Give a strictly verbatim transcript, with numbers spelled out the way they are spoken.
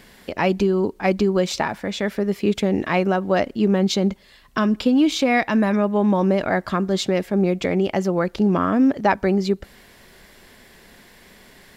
I do, I do wish that for sure for the future. And I love what you mentioned. Um, can you share a memorable moment or accomplishment from your journey as a working mom that brings you